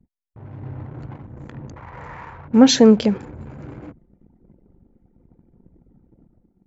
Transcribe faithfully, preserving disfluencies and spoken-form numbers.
машинки